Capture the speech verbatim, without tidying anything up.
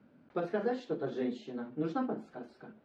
Подсказать что-то, женщина? Нужна подсказка?